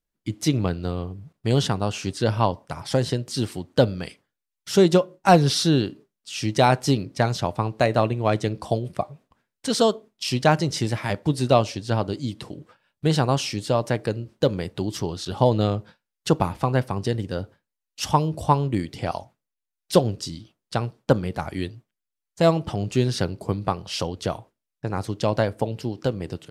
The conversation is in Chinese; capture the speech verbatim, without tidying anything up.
一进门呢，没有想到徐志浩打算先制服邓美，所以就暗示徐家劲将小芳带到另外一间空房。这时候徐家劲其实还不知道徐志浩的意图，没想到徐志浩在跟邓美独处的时候呢，就把放在房间里的窗框铝条重击将邓美打晕，再用童军绳捆绑手脚，再拿出胶带封住邓美的嘴